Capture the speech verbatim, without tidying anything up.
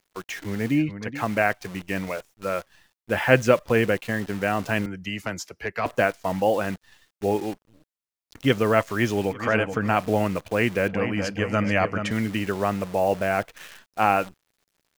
opportunity, opportunity to come back to begin with. The the heads up play by Carrington Valentine and the defense to pick up that fumble, and we'll give the referees a little credit a little for not blowing the play dead, to at least give them the opportunity to run the ball back. Uh,